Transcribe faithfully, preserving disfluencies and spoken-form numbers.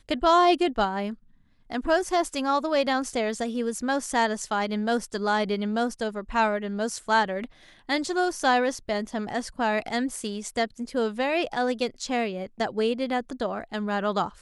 Goodbye, goodbye. And protesting all the way downstairs that he was most satisfied and most delighted and most overpowered and most flattered, Angelo Cyrus Bantam, Esquire, M C, stepped into a very elegant chariot that waited at the door and rattled off.